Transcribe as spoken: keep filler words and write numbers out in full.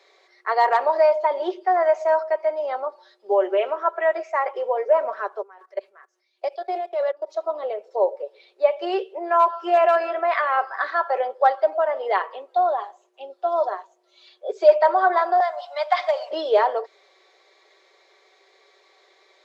Agarramos de esa lista de deseos que teníamos, volvemos a priorizar y volvemos a tomar tres más. Esto tiene que ver mucho con el enfoque. Y aquí no quiero irme a, ajá, pero ¿en cuál temporalidad? En todas, en todas. Si estamos hablando de mis metas del día, lo